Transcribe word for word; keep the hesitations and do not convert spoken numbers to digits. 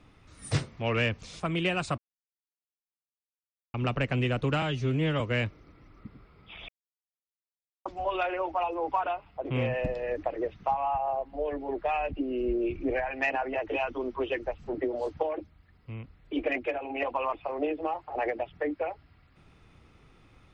Molt bé. Família de Sap... amb la precandidatura júnior o què? Molt de greu per al meu pare, perquè, mm. perquè estava molt volcat i, i realment havia creat un projecte esportiu molt fort mm. i crec que era el millor pel barcelonisme en aquest aspecte.